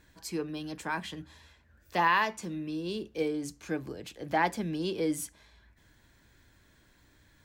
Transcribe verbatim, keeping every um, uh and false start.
to a main attraction, that to me is privilege. That to me is